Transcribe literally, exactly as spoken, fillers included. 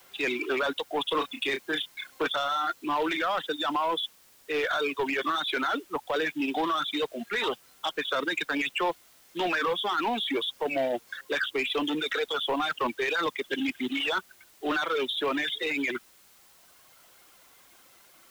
que el, el alto costo de los tiquetes pues ha, nos ha obligado a hacer llamados eh, al gobierno nacional, los cuales ninguno han sido cumplidos, a pesar de que se han hecho numerosos anuncios, como la expedición de un decreto de zona de frontera, lo que permitiría unas reducciones en el